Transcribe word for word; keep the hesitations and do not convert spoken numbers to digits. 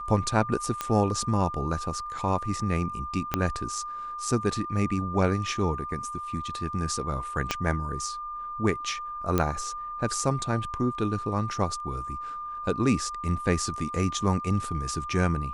Upon tablets of flawless marble let us carve his name in deep letters, so that it may be well insured against the fugitiveness of our French memories, which, alas, have sometimes proved a little untrustworthy, at least in face of the age-long infamies of Germany.